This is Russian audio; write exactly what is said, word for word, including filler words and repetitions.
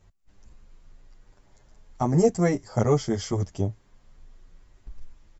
а мне твои хорошие шутки